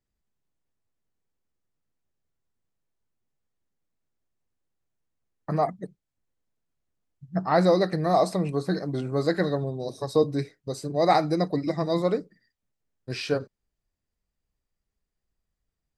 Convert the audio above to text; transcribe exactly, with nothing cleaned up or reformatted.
انا عايز اقول لك ان انا اصلا مش بذاكر مش بذاكر غير من الملخصات دي، بس المواد عندنا كلها نظري. مش